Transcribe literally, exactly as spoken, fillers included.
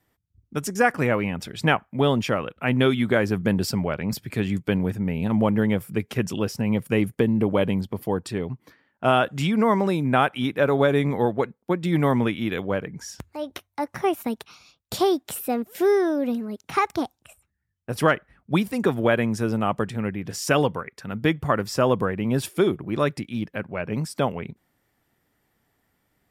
That's exactly how he answers. Now, Will and Charlotte, I know you guys have been to some weddings because you've been with me. I'm wondering if the kids listening, if they've been to weddings before too. Uh, do you normally not eat at a wedding, or what, what do you normally eat at weddings? Like, of course, like cakes and food and like cupcakes. That's right. We think of weddings as an opportunity to celebrate, and a big part of celebrating is food. We like to eat at weddings, don't we?